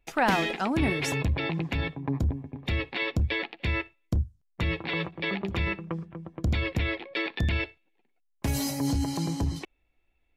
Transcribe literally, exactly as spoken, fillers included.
Proud owners.